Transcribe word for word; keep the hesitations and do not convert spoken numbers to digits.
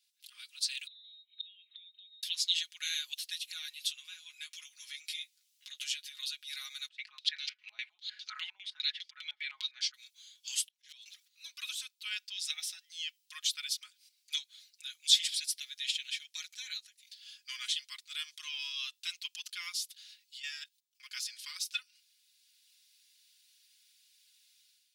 Ahoj kluci, jedu. Vlastně, že bude od teďka něco nového, nebudou novinky, protože ty rozebíráme například při našem liveu a rovnou se radši budeme věnovat našemu hostu, že Ondro? No, protože to je to zásadní, proč tady jsme. No, ne, musíš představit ještě našeho partnera taky. No, naším partnerem pro tento podcast je magazín Faster.